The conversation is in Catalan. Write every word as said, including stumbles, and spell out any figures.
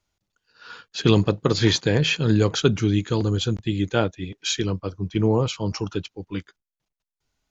Si l'empat persisteix, el lloc s'adjudica al de més antiguitat i, si l'empat continua, es fa un sorteig públic.